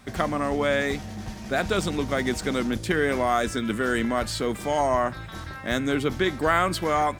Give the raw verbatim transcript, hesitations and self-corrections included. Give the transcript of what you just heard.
coming our way. That doesn't look like it's going to materialize into very much so far. And there's a big groundswell out